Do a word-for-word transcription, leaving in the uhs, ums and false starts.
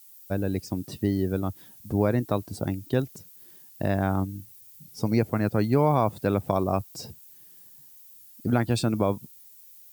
eller liksom tvivel, då är det inte alltid så enkelt. Eh, som erfarenhet har jag haft i alla fall att ibland kan jag känna bara,